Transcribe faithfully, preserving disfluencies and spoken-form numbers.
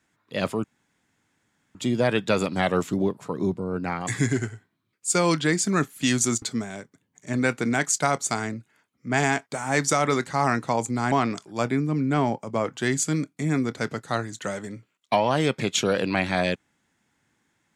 ever do that. It doesn't matter if you work for Uber or not. So Jason refuses to admit, and at the next stop sign, Matt dives out of the car and calls nine one one, letting them know about Jason and the type of car he's driving. All I picture in my head